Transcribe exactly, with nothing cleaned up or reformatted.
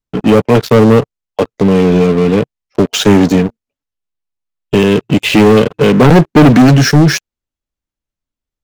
Yaprak sarma aklıma geliyor böyle. Çok sevdiğim. Eee, ikiye, eee, ben hep böyle biri düşünmüş